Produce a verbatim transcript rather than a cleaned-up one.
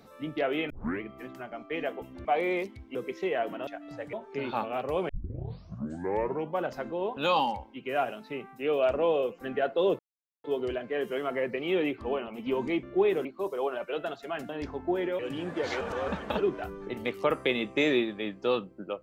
limpia bien, tenés una campera, pagué, lo que sea, bueno, ya, o sea, que, que hizo, agarró, me la ropa, la sacó no. y quedaron, sí. Diego agarró frente a todos, tuvo que blanquear el problema que había tenido y dijo, bueno, me equivoqué, cuero, dijo, pero bueno, la pelota no se mancha. Entonces dijo cuero, quedó limpia, quedó absoluta. El mejor P N T de, de todos los